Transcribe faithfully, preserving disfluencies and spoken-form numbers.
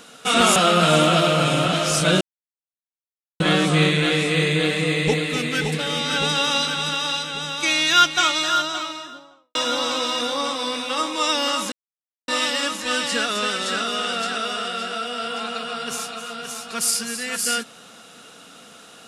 कसरे